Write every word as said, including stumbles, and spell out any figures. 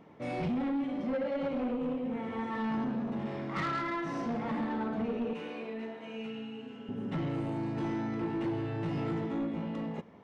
Any day now I shall be